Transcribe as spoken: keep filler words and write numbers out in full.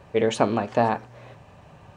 or something like that.